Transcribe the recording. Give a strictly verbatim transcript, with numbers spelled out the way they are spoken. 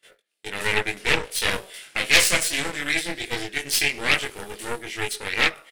you know, that have been built. So I guess that's the only reason, because it didn't seem logical with mortgage rates going up